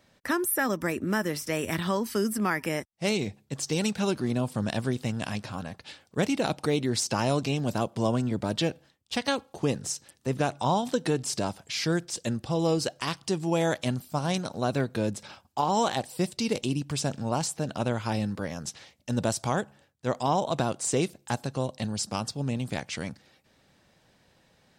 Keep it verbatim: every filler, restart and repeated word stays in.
Come celebrate Mother's Day at Whole Foods Market. Hey, it's Danny Pellegrino from Everything Iconic. Ready to upgrade your style game without blowing your budget? Check out Quince. They've got all the good stuff, shirts and polos, activewear, and fine leather goods, all at fifty to eighty percent less than other high-end brands. And the best part? They're all about safe, ethical, and responsible manufacturing.